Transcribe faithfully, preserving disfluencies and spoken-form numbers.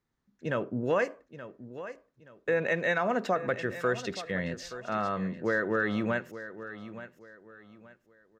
You know what? You know what? You know, and and, and I want to talk and, about your and, first and experience, your first um, experience, where where you went, where where you went, where where you went, where. where